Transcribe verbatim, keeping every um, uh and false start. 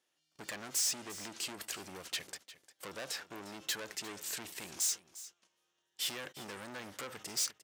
We cannot see the blue cube through the object. For that, we will need to activate three things. Here in the rendering properties,